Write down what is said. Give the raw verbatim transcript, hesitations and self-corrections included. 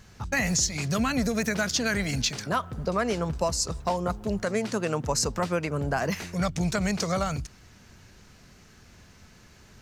Pensi, domani dovete darci la rivincita. No, domani non posso. Ho un appuntamento che non posso proprio rimandare. Un appuntamento galante.